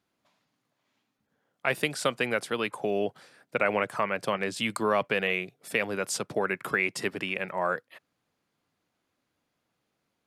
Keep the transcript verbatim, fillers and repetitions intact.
I think something that's really cool that I want to comment on is you grew up in a family that supported creativity and art.